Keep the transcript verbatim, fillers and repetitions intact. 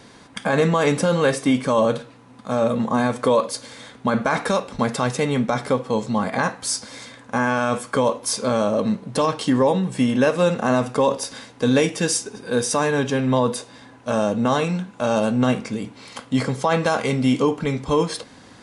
And in my internal S D card, um, I have got my backup, my titanium backup of my apps. I've got um, Darky ROM v eleven, and I've got the latest uh, CyanogenMod uh, nine uh, nightly. You can find that in the opening post.